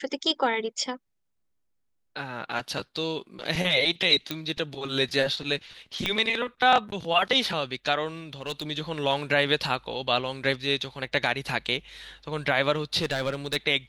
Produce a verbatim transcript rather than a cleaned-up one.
ভবিষ্যতে কি করার ইচ্ছা? আহ, আচ্ছা তো হ্যাঁ, এইটাই তুমি যেটা বললে যে আসলে হিউম্যান এররটা হওয়াটাই স্বাভাবিক। কারণ ধরো তুমি যখন লং ড্রাইভে থাকো বা লং ড্রাইভ যে যখন একটা গাড়ি থাকে, তখন ড্রাইভার হচ্ছে ড্রাইভারের মধ্যে একটা